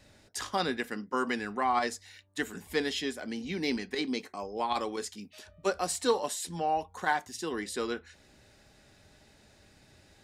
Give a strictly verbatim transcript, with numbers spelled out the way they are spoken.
ton of different bourbon and rye, different finishes. I mean, you name it, they make a lot of whiskey, but a, still a small craft distillery. So they're